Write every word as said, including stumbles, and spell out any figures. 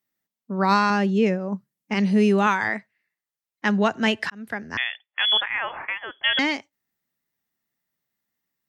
raw you and who you are and what might come from that.